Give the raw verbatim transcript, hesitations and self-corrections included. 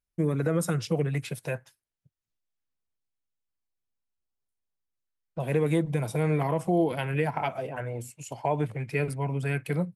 ولا ده مثلا شغل ليك شفتات؟ ده غريبة جدا، اصل انا اللي اعرفه يعني ليا ح- يعني صحابي في امتياز برضو زيك كده،